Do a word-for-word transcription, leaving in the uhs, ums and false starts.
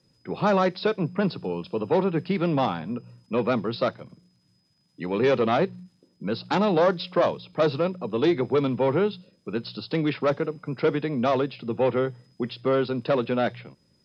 to highlight certain principles for the voter to keep in mind November second. You will hear tonight Miss Anna Lord Strauss, president of the League of Women Voters, with its distinguished record of contributing knowledge to the voter which spurs intelligent action.